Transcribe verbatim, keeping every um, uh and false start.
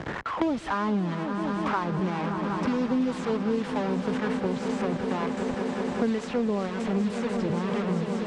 Who is I am? Cried Ned, smoothing the silvery folds of her first silk dress, when Mister Lawrence had insisted on giving it.